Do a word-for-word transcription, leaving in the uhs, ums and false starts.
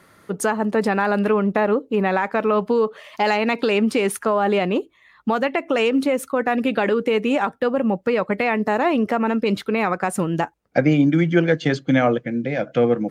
ఉత్సాహంతో జనాలందరూ ఉంటారు. ఈ నెలాఖరులోపు ఎలా అయినా క్లెయిమ్ చేసుకోవాలి అని. మొదట క్లెయిమ్ చేసుకోవడానికి గడువు తేదీ అక్టోబర్ ముప్పై ఒకటే అంటారా? ఇంకా మనం పెంచుకునే అవకాశం ఉందా? అది ఇండివిజువల్ గా చేసుకునే వాళ్ళకంటే అక్టోబర్